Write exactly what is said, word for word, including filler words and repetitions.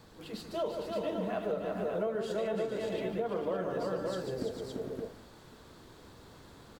She still, she didn't have a, an understanding. She had never learned this in school.